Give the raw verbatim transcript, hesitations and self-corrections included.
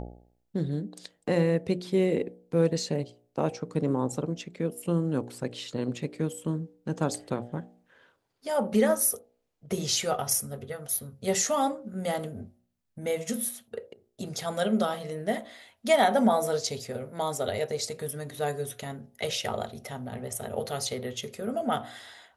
Hı hı. Ee, peki böyle şey daha çok hani manzara mı çekiyorsun yoksa kişileri mi çekiyorsun? Ne tarz fotoğraflar? Ya biraz değişiyor aslında, biliyor musun? Ya şu an yani mevcut imkanlarım dahilinde genelde manzara çekiyorum. Manzara ya da işte gözüme güzel gözüken eşyalar, itemler vesaire, o tarz şeyleri çekiyorum ama